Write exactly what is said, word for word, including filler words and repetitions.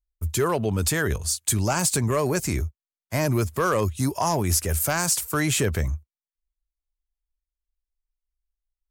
durable materials to last and grow with you. And with Burrow, you always get fast, free shipping.